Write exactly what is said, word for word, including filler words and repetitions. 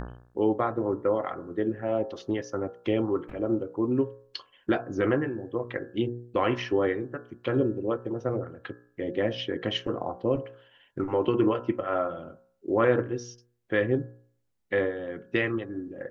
وبعد ما بتدوّر على موديلها، تصنيع سنة كام والكلام ده كلّه. لأ، زمان الموضوع كان إيه، ضعيف شوية. أنت بتتكلّم دلوقتي مثلًا على ك جهاز كشف الأعطال، الموضوع دلوقتي بقى wireless، فاهم؟ آآ بتعمل